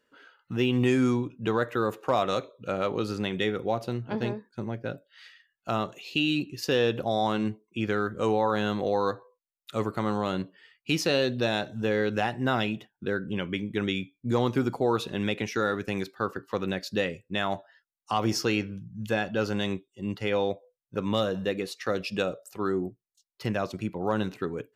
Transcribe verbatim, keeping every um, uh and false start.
the new director of product, uh, what was his name? David Watson, I mm-hmm. think, something like that. Uh, he said on either O R M or Overcome and Run, he said that they're that night, they're, you know, going to be going through the course and making sure everything is perfect for the next day. Now, obviously, that doesn't in, entail the mud that gets trudged up through ten thousand people running through it.